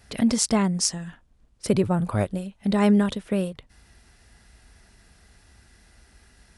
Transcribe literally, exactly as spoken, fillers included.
"I understand, sir," said Yvonne quietly, "and I am not afraid."